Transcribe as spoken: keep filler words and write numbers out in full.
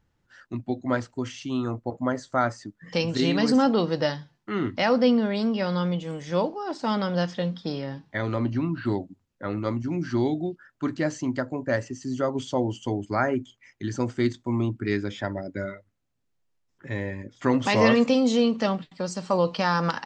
um pouco mais coxinha, um pouco mais fácil. Entendi, Veio mas uma esse. dúvida. Hum, Elden Ring é o nome de um jogo ou é só o nome da franquia? é o nome de um jogo. É o nome de um jogo, porque assim, o que acontece? Esses jogos Souls, Souls-like, eles são feitos por uma empresa chamada é, From Mas eu não Software. entendi então, porque você falou que a, ma-